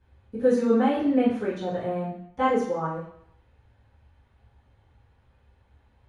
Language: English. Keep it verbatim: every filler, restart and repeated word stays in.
Because you were made and meant for each other, Anne. That is why.